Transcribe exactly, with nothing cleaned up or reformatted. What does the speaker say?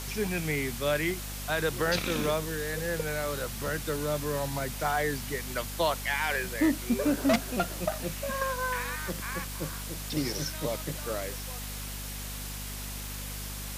Listen to me, buddy. I'd have burnt the rubber in it, and then I would have burnt the rubber on my tires getting the fuck out of there, dude. Jesus fucking Christ.